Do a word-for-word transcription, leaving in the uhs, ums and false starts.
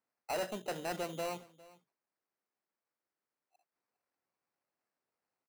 عارف انت الندم ده